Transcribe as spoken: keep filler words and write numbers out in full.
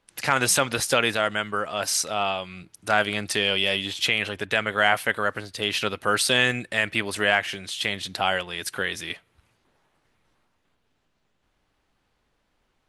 kind of the, some of the studies I remember us um, diving into. Yeah, you just change like the demographic or representation of the person, and people's reactions changed entirely. It's crazy.